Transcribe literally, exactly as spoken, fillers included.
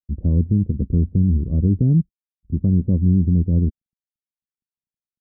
intelligence of the person who utters them? Do you find yourself needing to make others